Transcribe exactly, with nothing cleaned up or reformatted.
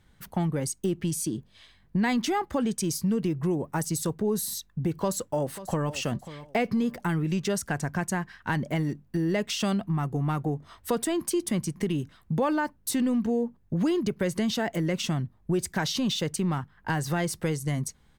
Congress, A P C. Nigerian politics no dey grow as e suppose because of corruption, ethnic and religious katakata, and election mago-mago. For twenty twenty-three, Bola Tinubu win the presidential election with Kashim Shettima as vice president.